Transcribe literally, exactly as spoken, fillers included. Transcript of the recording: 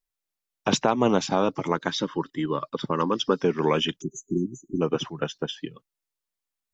Està amenaçada per la caça furtiva, els fenòmens meteorològics extrems i la desforestació.